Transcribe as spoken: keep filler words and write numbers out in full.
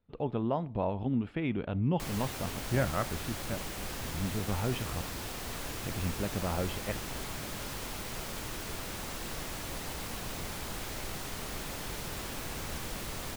dat ook de landbouw rondom de Veluwe er nog meer last van had. Ja, precies. Ja. Niet zoveel huizen gehad. Kijk, er zijn plekken waar huizen echt...